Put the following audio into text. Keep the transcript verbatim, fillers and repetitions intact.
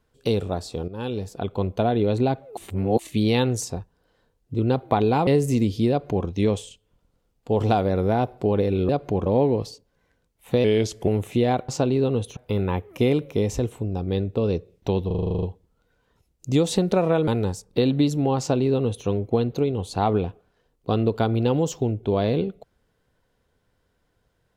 e irracionales. Al contrario, es la confianza de una palabra que es dirigida por Dios, por la verdad, por el por logos. Fe es confiar ha salido nuestro en aquel que es el fundamento de todo. Dios entra realmente. Él mismo ha salido a nuestro encuentro y nos habla. Cuando caminamos junto a Él,